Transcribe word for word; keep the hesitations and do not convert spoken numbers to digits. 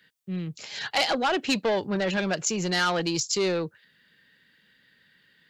Mm. I, a lot of people, when they're talking about seasonalities too,